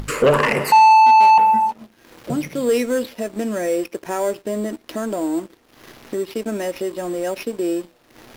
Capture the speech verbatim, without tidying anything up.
Right. Once the levers have been raised, the power's been turned on, you receive a message on the L C D